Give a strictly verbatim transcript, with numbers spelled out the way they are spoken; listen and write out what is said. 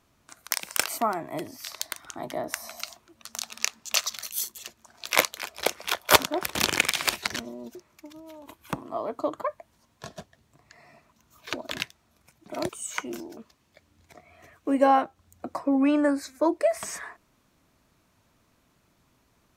front is, I guess. Okay. Another code card. One. Go two. We got Karina's Focus.